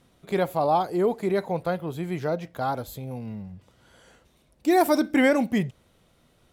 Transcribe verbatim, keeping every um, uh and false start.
Eu queria falar, eu queria contar, inclusive, já de cara, assim, um... Queria fazer primeiro um pedido